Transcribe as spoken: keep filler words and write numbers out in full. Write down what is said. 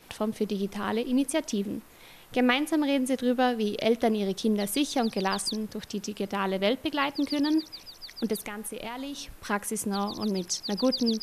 Plattform für digitale Initiativen. Gemeinsam reden sie darüber, wie Eltern ihre Kinder sicher und gelassen durch die digitale Welt begleiten können und das Ganze ehrlich, praxisnah und mit einer guten